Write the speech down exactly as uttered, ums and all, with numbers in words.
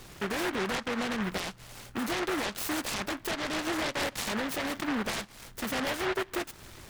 를 노려볼 만합니다. 이 정도 역시 가급적으로 해나갈 가능성이 큽니다. 지선의 핸디캡